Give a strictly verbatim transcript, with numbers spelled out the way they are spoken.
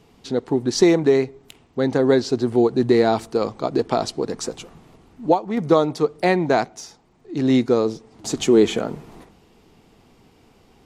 approved the same day, went and registered to vote the day after, got their passport, et cetera. What we've done to end that illegal situation